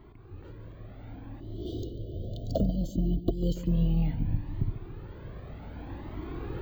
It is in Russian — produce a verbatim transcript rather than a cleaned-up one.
классные песни.